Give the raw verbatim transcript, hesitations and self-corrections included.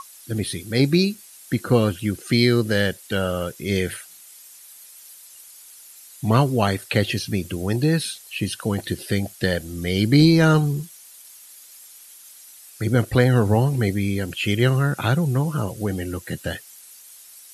let me see, maybe because you feel that uh, if my wife catches me doing this, she's going to think that maybe um maybe I'm playing her wrong, maybe I'm cheating on her. I don't know how women look at that.